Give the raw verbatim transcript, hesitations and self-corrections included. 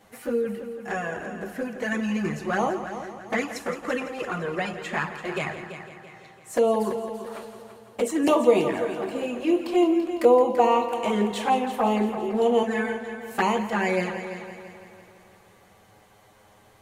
food, uh, the food that I'm eating as well. Thanks for putting me on the right track again. So it's a no-brainer, okay? You can go back and try to find one other fad diet